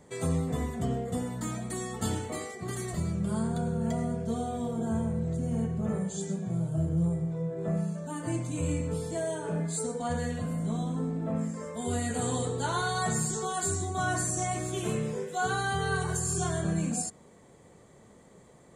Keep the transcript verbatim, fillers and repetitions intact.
Τώρα και προς το παρόν ανήκει πια στο παρελθόν ο ερωτάς μας που μας έχει βασανίσει.